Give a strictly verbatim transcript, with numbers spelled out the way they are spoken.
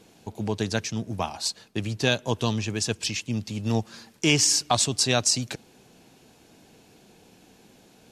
Kubo, teď začnu u vás. Vy víte o tom, že by se v příštím týdnu i s asociací